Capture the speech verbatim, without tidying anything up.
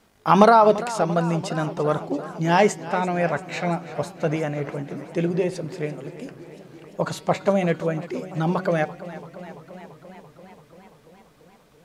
అమరావతికి సంబంధించినంత వరకు న్యాయస్థానమే రక్షణ వస్తది అనేటువంటిది తెలుగుదేశం శ్రేణులకి ఒక స్పష్టమైనటువంటి నమ్మకం